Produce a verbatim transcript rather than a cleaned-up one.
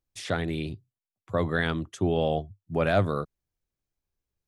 shiny program, tool, whatever.